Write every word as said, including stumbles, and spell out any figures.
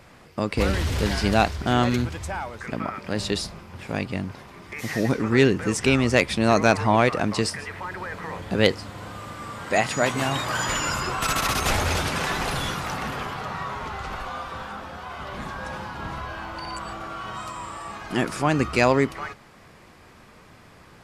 Okay, didn't see that. Um, never mind. Let's just try again. Really, this game is actually not that hard. I'm just a bit bad right now. Alright, find the gallery.